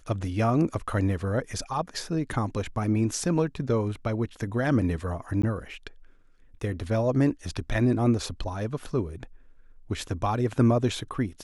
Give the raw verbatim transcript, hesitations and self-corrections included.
of the young of Carnivora is obviously accomplished by means similar to those by which the Graminivora are nourished. Their development is dependent on the supply of a fluid, which the body of the mother secretes